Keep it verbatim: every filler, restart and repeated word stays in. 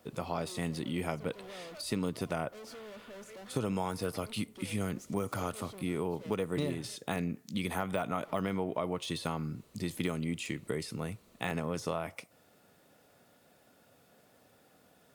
the highest standards that you have, but similar to that sort of mindset, it's like, you, if you don't work hard, fuck you, or whatever it yeah. is. And you can have that. And I, I remember I watched this um this video on YouTube recently, and it was like,